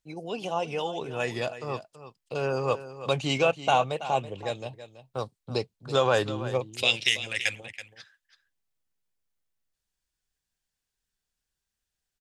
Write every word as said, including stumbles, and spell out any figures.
โอ้ยรอยเยอะอะไรเงี้ยแบบเออแบบบางทีก็ตามไม่ทันเหมือนกันนะแบบเด็กสมัยนี้แบบฟังเพลงอะไรกันวะ